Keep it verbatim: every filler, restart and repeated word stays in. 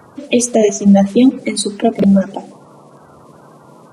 esta designación en su propio mapa.